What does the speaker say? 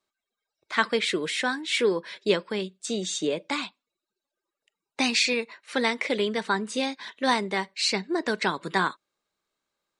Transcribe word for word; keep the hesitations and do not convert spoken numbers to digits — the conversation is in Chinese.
他会数双数，也会系鞋带。但是富兰克林的房间乱得什么都找不到。